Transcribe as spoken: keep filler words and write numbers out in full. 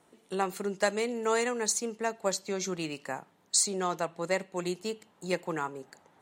L'enfrontament no era una simple qüestió jurídica, sinó de poder polític i econòmic.